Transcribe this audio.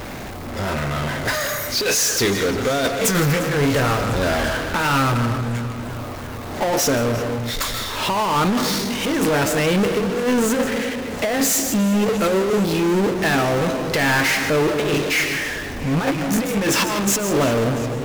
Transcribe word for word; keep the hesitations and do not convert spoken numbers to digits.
I don't know. Just stupid, but it's very dumb. Yeah. Um. Also, Han, his last name is S E O U L O H. Mike's name is Han Solo.